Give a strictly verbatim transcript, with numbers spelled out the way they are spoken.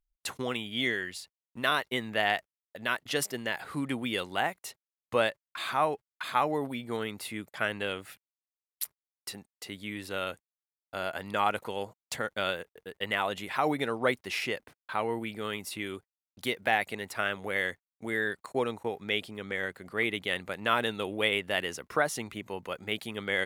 twenty years, not in that, not just in that who do we elect, but how how are we going to kind of to to use a a, a nautical ter- uh, analogy? How are we going to right the ship? How are we going to get back in a time where we're quote unquote making America great again, but not in the way that is oppressing people, but making America